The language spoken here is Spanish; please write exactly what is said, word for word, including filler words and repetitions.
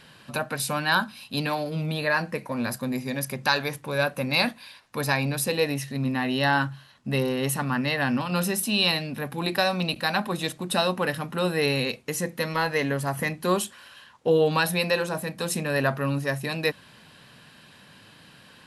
otra persona y no un migrante con las condiciones que tal vez pueda tener, pues ahí no se le discriminaría de esa manera, ¿no? No sé si en República Dominicana, pues yo he escuchado, por ejemplo, de ese tema de los acentos, o más bien de los acentos, sino de la pronunciación de